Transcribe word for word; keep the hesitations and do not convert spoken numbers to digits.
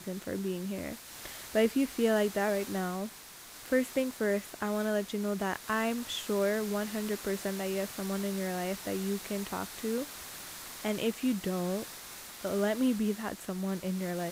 for being here. But if you feel like that right now, first thing first, I want to let you know that I'm sure one hundred percent that you have someone in your life that you can talk to. And if you don't, let me be that someone in your life.